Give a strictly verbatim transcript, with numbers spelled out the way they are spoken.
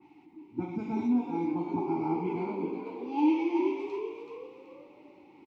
Dagdagan mo kahit magpakarami ka lang. Yes.